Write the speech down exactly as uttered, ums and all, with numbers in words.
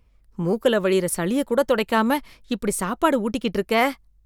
மூக்குல வழியிற சளிய கூட துடைக்காம இப்படி சாப்பாடு ஊட்டிக்கிட்டு இருக்க.